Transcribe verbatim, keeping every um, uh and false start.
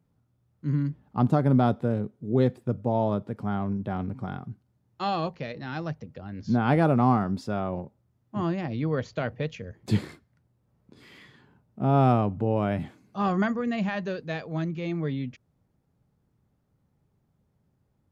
Mm-hmm. I'm talking about the whip the ball at the clown down the clown. Oh, okay. No, I like the guns. No, I got an arm, so. Oh yeah, you were a star pitcher. Oh boy. Oh, remember when they had the, that one game where you